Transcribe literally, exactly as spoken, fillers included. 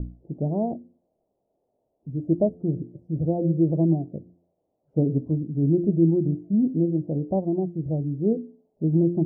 et cetera, je ne sais pas ce que je, si je réalisais vraiment, en fait. Je, je, je mettais des mots dessus, mais je ne savais pas vraiment si je réalisais, et je me sentais